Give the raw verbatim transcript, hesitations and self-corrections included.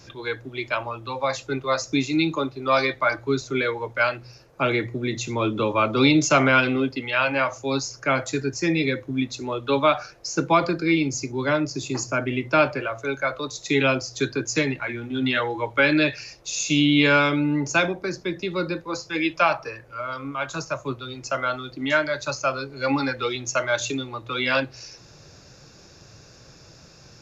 pentru Republica Moldova și pentru a sprijini în continuare parcursul european al Republicii Moldova. Dorința mea în ultimii ani a fost ca cetățenii Republicii Moldova să poată trăi în siguranță și în stabilitate, la fel ca toți ceilalți cetățeni ai Uniunii Europene și um, să aibă o perspectivă de prosperitate. Um, aceasta a fost dorința mea în ultimii ani, aceasta rămâne dorința mea și în următorii ani.